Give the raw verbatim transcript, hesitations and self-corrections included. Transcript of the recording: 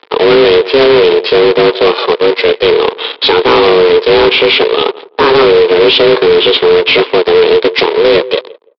我们每天每天都做好多决定哦，小到每天要吃什么，大到你人生可能是成为之后的每一个转捩点。